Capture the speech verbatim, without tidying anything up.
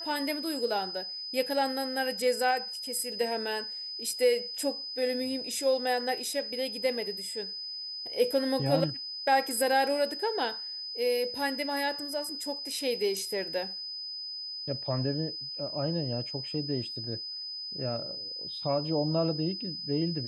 pandemide uygulandı. Yakalananlara ceza kesildi hemen. İşte çok böyle mühim işi olmayanlar işe bile gidemedi düşün. Ekonomik olarak Yani belki zarara uğradık ama e, pandemi hayatımız aslında çok da şey değiştirdi. ya pandemi, a- aynen ya, çok şey değiştirdi. Ya sadece onlarla değil ki değildi.